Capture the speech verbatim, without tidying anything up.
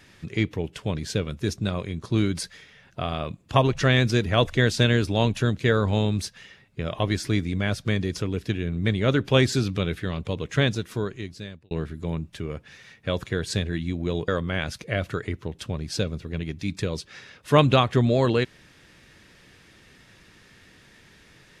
April twenty-seventh. This now includes uh, public transit, healthcare centers, long-term care homes. You know, obviously, the mask mandates are lifted in many other places, but if you're on public transit, for example, or if you're going to a healthcare center, you will wear a mask after April twenty-seventh. We're going to get details from Doctor Moore later.